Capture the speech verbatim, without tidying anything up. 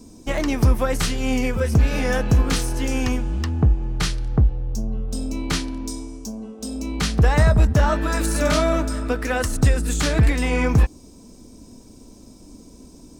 Я не вывози, возьми, отпусти. Да я бы дал бы все, покрасить из души Клим.